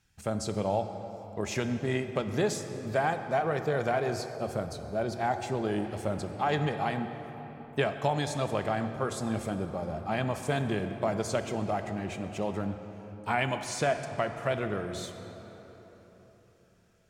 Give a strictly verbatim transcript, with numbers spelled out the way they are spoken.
offensive at all, or shouldn't be. But this, that, that right there, that is offensive. That is actually offensive. I admit, I am, yeah, call me a snowflake. I am personally offended by that. I am offended by the sexual indoctrination of children. I am upset by predators